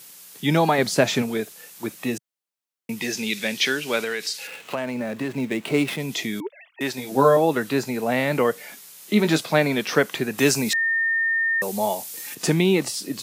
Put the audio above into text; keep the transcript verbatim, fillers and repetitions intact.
You know my obsession with, with Disney, Disney adventures, whether it's planning a Disney vacation to Disney World or Disneyland, or even just planning a trip to the Disney Mall. To me, it's it's